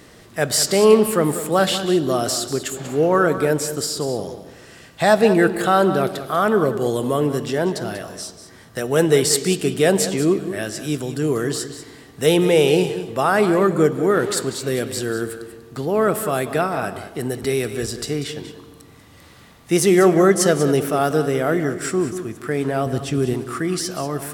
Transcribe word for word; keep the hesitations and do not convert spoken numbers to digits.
Abstain from fleshly lusts which war against the soul, having your conduct honorable among the Gentiles, that when they speak against you as evildoers, they may, by your good works which they observe, glorify God in the day of visitation. These are your words, Heavenly Father. They are your truth. We pray now that you would increase our faith.